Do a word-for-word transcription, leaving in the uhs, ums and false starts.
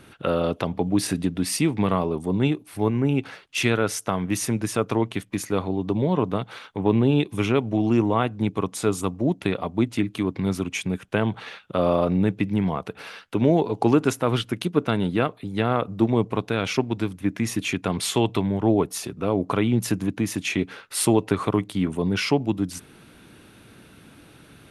е, там бабусі, дідусі вмирали, вони, вони через там вісімдесят років після Голодомору, да, вони вже були ладні про це забути, аби тільки от незручних тем е, не піднімати. Тому, коли ти ставиш такі питання, я, я думаю про те, а що буде в дві тисячі сотому році, да, українці дві тисячі сотих років, вони що будуть